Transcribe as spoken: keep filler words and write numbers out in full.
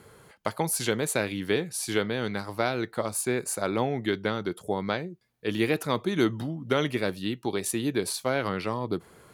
Par contre, si jamais ça arrivait, si jamais un narval cassait sa longue dent de trois mètres, elle irait tremper le bout dans le gravier pour essayer de se faire un genre de